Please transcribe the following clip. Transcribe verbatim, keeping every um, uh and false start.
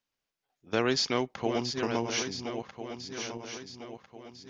There is no porn promotion.